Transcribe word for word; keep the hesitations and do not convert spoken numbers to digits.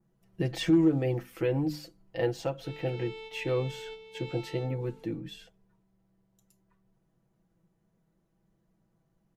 The two remained friends and subsequently chose to continue with Deuce.